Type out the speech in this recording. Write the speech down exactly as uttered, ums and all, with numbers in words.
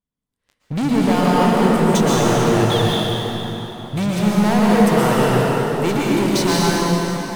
bir ila on üç ayetler. Bilginler ve tarih, veri geçen